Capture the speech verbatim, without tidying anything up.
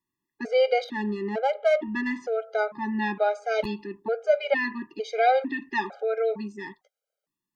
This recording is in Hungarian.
Az édesanyja nevetett, beleszórta a kannába a szárított boczavirágot, és ráöntötte a forró vizet.